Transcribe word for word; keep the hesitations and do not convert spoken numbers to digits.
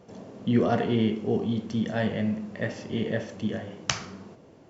U R A O E T I and S A F T I